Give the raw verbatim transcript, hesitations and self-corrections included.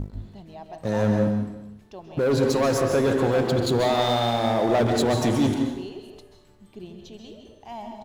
באיזו צורה אסטרטגיה קורית בצורה, אולי בצורה טבעית.